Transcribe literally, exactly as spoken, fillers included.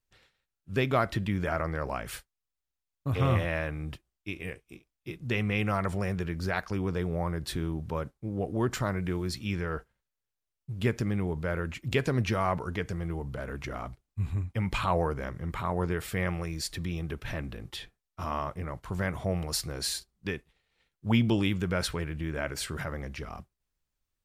they got to do that on their life. Uh-huh. And it, it, it, they may not have landed exactly where they wanted to, but what we're trying to do is either get them into a better, get them a job or get them into a better job. Mm-hmm. Empower them, empower their families to be independent, uh, you know, prevent homelessness. That we believe the best way to do that is through having a job.